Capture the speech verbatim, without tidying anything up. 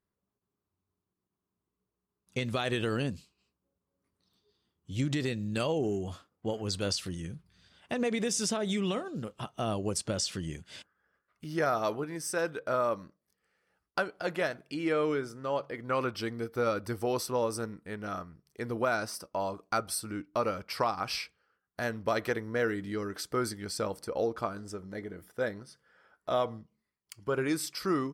invited her in. You didn't know what was best for you. And maybe this is how you learned uh, what's best for you. Yeah, when you said, um, I, again, E O is not acknowledging that the divorce laws in in um in the West are absolute utter trash, and by getting married, you're exposing yourself to all kinds of negative things. Um, but it is true